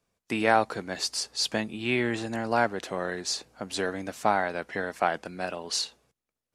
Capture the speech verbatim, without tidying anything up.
The alchemists spent years in their laboratories observing the fire that purified the metals.